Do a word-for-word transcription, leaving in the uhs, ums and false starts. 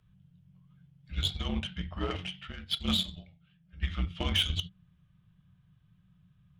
It is known to be graft transmissible and even functions